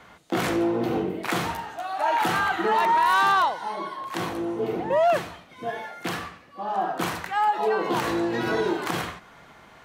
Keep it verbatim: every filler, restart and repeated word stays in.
Go, Joe!